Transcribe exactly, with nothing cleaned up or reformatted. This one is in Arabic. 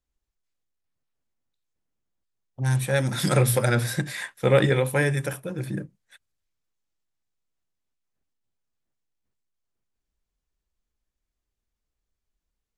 انا مش عارف انا رف- أنا في رايي الرفاهيه دي تختلف يعني.